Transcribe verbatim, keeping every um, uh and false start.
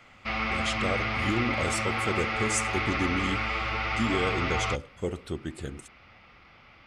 Er starb jung als Opfer der Pestepidemie, die er in der Stadt Porto bekämpfte.